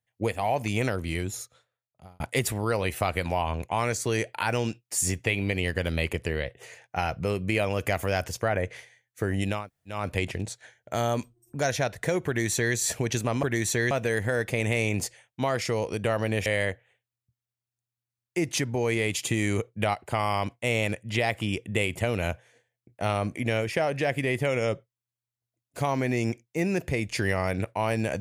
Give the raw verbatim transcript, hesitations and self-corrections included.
with all the interviews. Uh, it's really fucking long. Honestly, I don't think many are going to make it through it. Uh, but be on the lookout for that this Friday for you non non patrons. Um, got to shout out the co-producers, which is my producer, Mother, Hurricane Haynes, Marshall, the Darmanish Air, It's Your Boy H two dot com, and Jackie Daytona. Um, you know, shout out Jackie Daytona commenting in the Patreon on